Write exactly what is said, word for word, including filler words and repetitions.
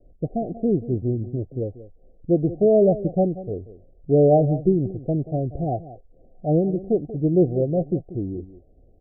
The fact is, resumed Nicholas, that before I left the country, where I have been for some time past, I undertook to deliver a message to you.